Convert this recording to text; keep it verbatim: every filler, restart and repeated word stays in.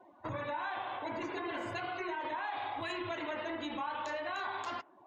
हो जाए, जिसके अंदर शक्ति आ जाए, वही परिवर्तन की बात करेगा।